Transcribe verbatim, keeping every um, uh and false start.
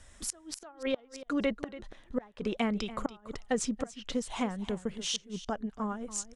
So sorry I scooted them, Raggedy Andy cried as he brushed his hand over his shoe-button eyes.